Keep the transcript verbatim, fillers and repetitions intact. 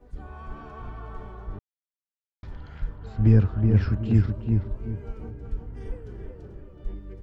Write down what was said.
Сбер, не шути, шути.